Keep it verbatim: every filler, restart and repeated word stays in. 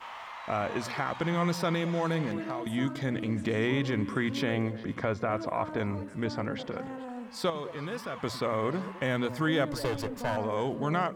uh, is happening on a Sunday morning and how you can engage in preaching, because that's often misunderstood. So in this episode and the three episodes that follow, we're not